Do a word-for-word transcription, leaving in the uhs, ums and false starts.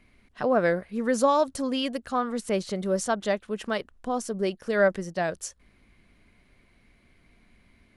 However, he resolved to lead the conversation to a subject which might possibly clear up his doubts.